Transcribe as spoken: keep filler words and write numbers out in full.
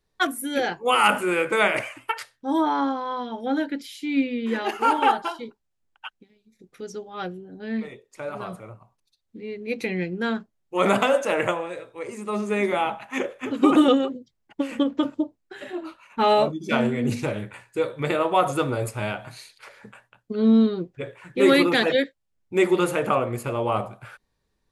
袜子。袜子，对。哇，我勒个去呀！我去，你看衣服、裤子、袜子，哎，对，猜得好，真的，猜得好。你你整人呢？我哪有整人？我我一直都是这个啊。好，好，你想一个，你嗯想一个，这没想到袜子这么难猜啊。嗯，因内裤都猜，为感觉内裤都猜到了，没猜到袜子。